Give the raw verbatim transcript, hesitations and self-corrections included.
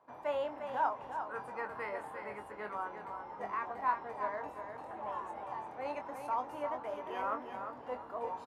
Fame, Fame Goat. That's a good face. I think it's a good one. The apricot preserves, amazing. When you get the salty of the bacon, the goat